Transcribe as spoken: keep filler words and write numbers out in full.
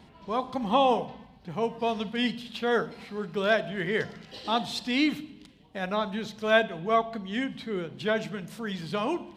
Welcome home to Hope on the Beach Church. We're glad you're here. I'm Steve, and I'm just glad to welcome you to a judgment-free zone.